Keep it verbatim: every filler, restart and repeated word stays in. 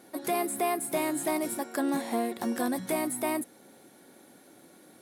Dance, dance, dance, and it's not gonna hurt. I'm gonna dance, dance.